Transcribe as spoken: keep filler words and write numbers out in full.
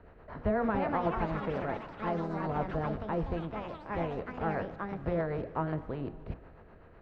They're my all-time favorite. I love them. I think they are very, honestly